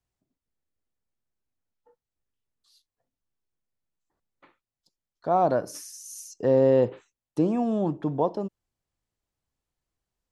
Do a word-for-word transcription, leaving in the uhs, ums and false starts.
Cara, s- é, tem um. Tu bota